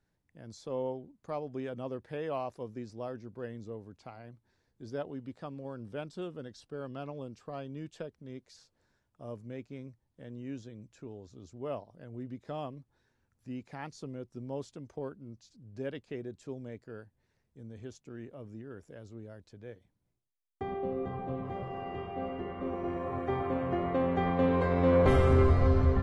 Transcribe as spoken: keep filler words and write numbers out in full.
And so probably another payoff of these larger brains over time is that we become more inventive and experimental and try new techniques of making and using tools as well. And we become the consummate, the most important dedicated tool maker in the history of the earth as we are today.